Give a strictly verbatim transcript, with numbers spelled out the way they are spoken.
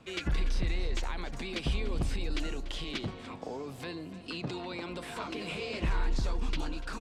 Big picture is, I might be a hero to your little kid, or a villain. Either way, I'm the fucking head honcho. Money